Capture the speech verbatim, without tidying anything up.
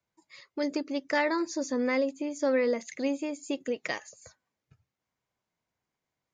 multiplicaron sus análisis sobre las crisis cíclicas.